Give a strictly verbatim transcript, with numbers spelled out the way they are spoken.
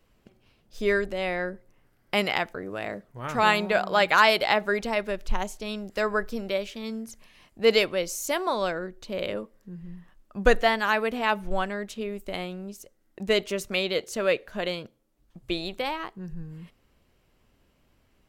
here, there, and everywhere. Wow. Trying to, like, I had every type of testing. There were conditions that it was similar to, mm-hmm. but then I would have one or two things that just made it so it couldn't be that. Mm-hmm.